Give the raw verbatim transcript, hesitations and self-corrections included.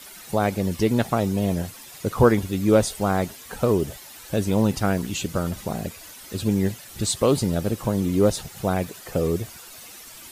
flag in a dignified manner according to the U S flag code. That's the only time you should burn a flag, is when you're disposing of it according to U S flag code.